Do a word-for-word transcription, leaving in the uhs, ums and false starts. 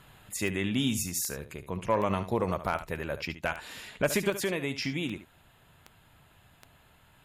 dell'ISIS che controllano ancora una parte della città. La situazione dei civili